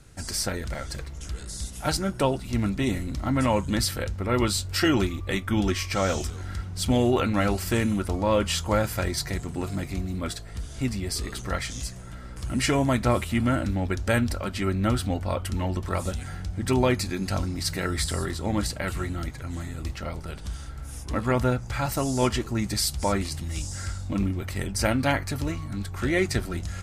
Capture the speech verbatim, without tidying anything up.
and to say about it. As an adult human being, I'm an odd misfit, but I was truly a ghoulish child, small and rail-thin with a large square face capable of making the most hideous expressions. I'm sure my dark humour and morbid bent are due in no small part to an older brother who delighted in telling me scary stories almost every night of my early childhood. My brother pathologically despised me when we were kids, and actively and creatively